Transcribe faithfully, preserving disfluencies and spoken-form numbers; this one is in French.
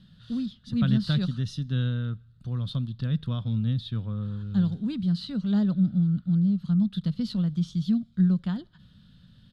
Oui, c'est oui, pas l'État sûr. qui décide euh, pour l'ensemble du territoire. On est sur. Euh... Alors oui, bien sûr. Là, on, on, on est vraiment tout à fait sur la décision locale.